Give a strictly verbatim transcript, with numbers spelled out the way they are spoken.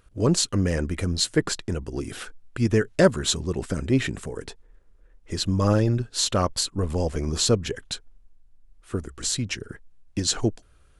Once a man becomes fixed in a belief, be there ever so little foundation for it, his mind stops revolving the subject. Further procedure is hopeless.